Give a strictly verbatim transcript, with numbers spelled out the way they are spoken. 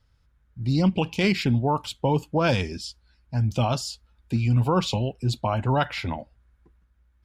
The implication works both ways, and thus the universal is bidirectional.